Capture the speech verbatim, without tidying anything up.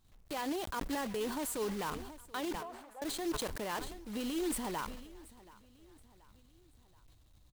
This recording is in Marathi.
त्याने आपला देह सोडला आणि दर्शन चक्रात विलीन झाला.